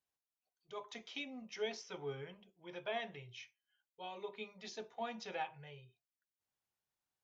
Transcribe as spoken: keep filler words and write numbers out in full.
Doctor Kim dressed the wound with a bandage while looking disappointed at me.